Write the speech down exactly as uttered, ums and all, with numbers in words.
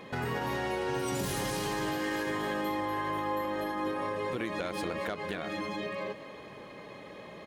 Berita selengkapnya.